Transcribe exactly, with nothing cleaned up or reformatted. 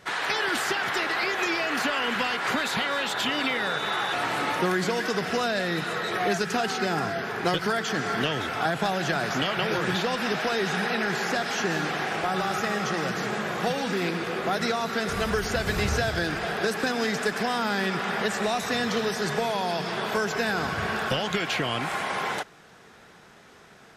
Intercepted in the end zone by Chris Harris Junior The result of the play is a touchdown. Now, correction. No. I apologize. No, no worries. The result of the play is an interception by Los Angeles. Holding by the offense, number seventy-seven. This penalty's declined. It's Los Angeles' ball. First down. All good, Sean.